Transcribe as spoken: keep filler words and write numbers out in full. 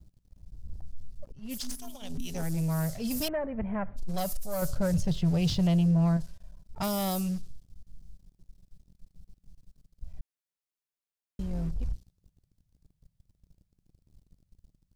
you just don't want to be there anymore. You may not even have love for our current situation anymore. Um, you.